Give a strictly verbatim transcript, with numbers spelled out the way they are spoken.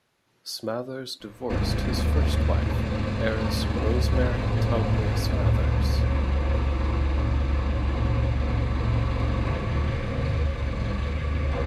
Smathers divorced his first wife, heiress Rosemary Tumley Smathers.